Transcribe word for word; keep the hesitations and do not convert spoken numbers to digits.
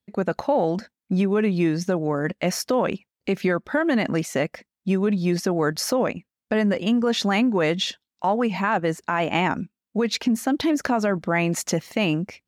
with a cold, you would use the word estoy. If you're permanently sick, you would use the word soy. But in the English language, all we have is I am, which can sometimes cause our brains to think